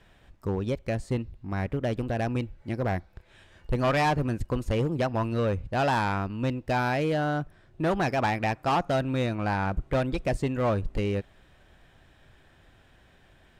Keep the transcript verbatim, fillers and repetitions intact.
của Zcash mà trước đây chúng ta đã min nha các bạn. Thì ngoài ra thì mình cũng sẽ hướng dẫn mọi người đó là min cái uh, nếu mà các bạn đã có tên miền là trên Zcash rồi thì